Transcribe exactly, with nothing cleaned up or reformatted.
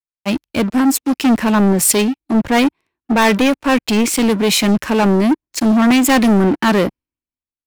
advance booking खालामनोसै ओमफ्राय birthday party celebration खालामनो सोंहरनाय जादोंमोन आरो